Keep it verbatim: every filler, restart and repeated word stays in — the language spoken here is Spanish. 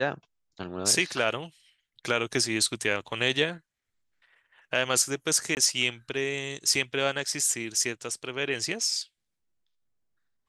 alguna Sí, vez? claro, claro que sí, discutía con ella. Además de pues que siempre, siempre van a existir ciertas preferencias